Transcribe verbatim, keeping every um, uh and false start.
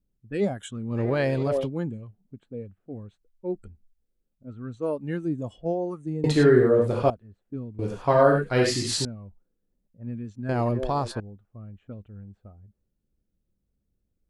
They actually went away and left a window, which they had forced, open. As a result, nearly the whole of the interior of the hut is filled with hard, icy snow, and it is now impossible to find shelter inside.